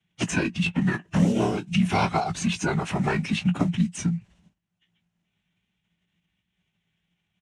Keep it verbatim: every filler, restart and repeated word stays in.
Gleichzeitig bemerkt Poirot die wahre Absicht seiner vermeintlichen Komplizin.